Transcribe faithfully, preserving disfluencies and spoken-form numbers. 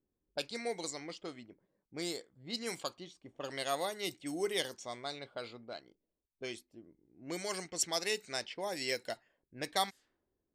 Таким образом, мы что видим? Мы видим фактически формирование теории рациональных ожиданий. То есть мы можем посмотреть на человека, на компанию.